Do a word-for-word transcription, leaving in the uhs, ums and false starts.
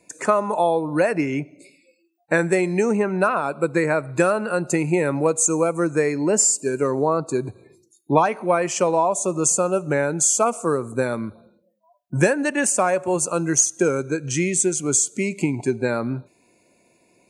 come already, and they knew him not, but they have done unto him whatsoever they listed or wanted. Likewise shall also the Son of Man suffer of them. Then the disciples understood that Jesus was speaking to them.